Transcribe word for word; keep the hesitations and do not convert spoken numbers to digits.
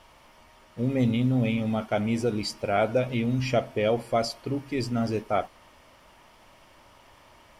Um menino em uma camisa listrada e um chapéu faz truques nas etapas.